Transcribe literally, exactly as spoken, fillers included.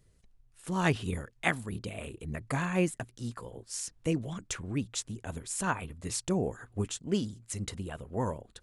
fly here every day in the guise of eagles. They want to reach the other side of this door, which leads into the other world.